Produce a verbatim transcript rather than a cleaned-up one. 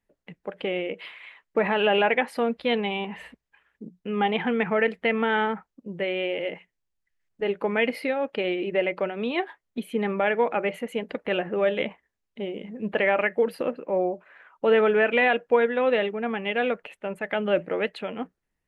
porque pues a la larga son quienes manejan mejor el tema de, del comercio que, y de la economía, y sin embargo a veces siento que les duele eh, entregar recursos o, o devolverle al pueblo de alguna manera lo que están sacando de provecho, ¿no?